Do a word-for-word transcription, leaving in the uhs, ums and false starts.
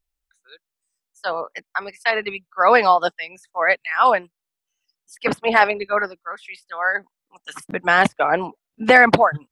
food. So it, I'm excited to be growing all the things for it now, and skips me having to go to the grocery store with the stupid mask on. They're important.